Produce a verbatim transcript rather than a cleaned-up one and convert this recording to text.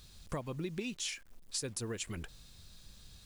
"Probably beach," said Sir Richmond.